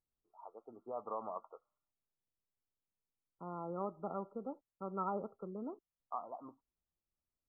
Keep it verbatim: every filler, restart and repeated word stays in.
الحاجات اللي فيها دراما اكتر. عياط بقى وكده، نقعد نعيط كلنا. اه لا، مش